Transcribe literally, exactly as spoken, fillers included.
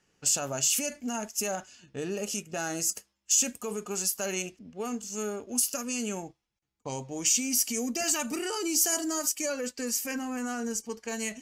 Warszawa, świetna akcja, Lechii Gdańsk szybko wykorzystali błąd w ustawieniu. Kobusiński uderza, broni Sarnowski, ależ to jest fenomenalne spotkanie.